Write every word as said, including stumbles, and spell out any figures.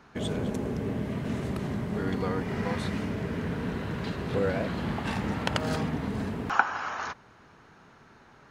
Very large Boston. Where at?